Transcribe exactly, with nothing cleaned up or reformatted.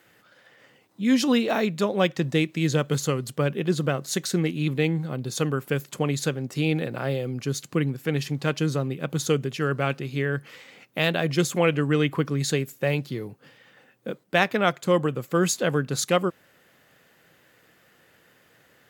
Usually I don't like to date these episodes, but it is about six in the evening on December fifth, twenty seventeen, and I am just putting the finishing touches on the episode that you're about to hear, and I just wanted to really quickly say thank you. Back in October, the first ever Discover